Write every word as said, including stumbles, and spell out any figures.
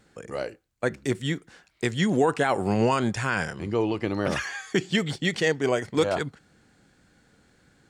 Right. Like if you if you work out one time and go look in the mirror, you you can't be like look yeah. at